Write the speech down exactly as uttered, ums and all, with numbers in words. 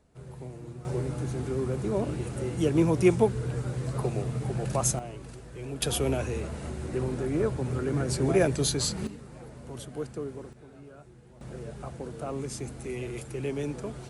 con, con este centro educativo este, y al mismo tiempo, como, como pasa en, en muchas zonas de, de Montevideo, con problemas de seguridad. Entonces, por supuesto que correspondía eh, aportarles este, este elemento.